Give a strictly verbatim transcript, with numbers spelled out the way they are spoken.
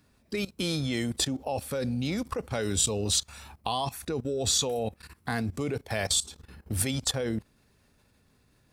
the E U to offer new proposals after Warsaw and Budapest vetoed